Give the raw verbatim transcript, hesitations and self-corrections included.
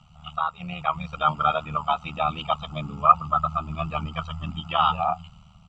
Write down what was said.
Saat ini kami sedang berada di lokasi Jalan Lingkar segmen dua berbatasan dengan Jalan Lingkar segmen tiga. Ya.